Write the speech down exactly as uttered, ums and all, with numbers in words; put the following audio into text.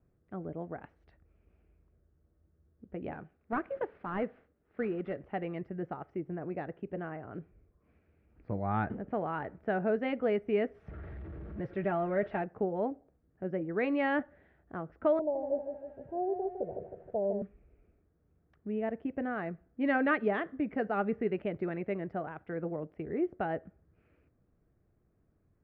a little rest. But yeah, Rocky's a five free agents heading into this offseason that we got to keep an eye on. It's a lot. That's a lot. So Jose Iglesias, Mister Delaware, Chad Kuhl, Jose Urena, Alex Colon. So we got to keep an eye. You know, not yet, because obviously they can't do anything until after the World Series, but